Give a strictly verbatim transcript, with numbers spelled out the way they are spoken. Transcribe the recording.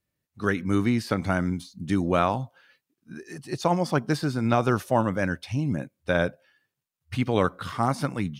great movies sometimes do well. It's almost like this is another form of entertainment that people are constantly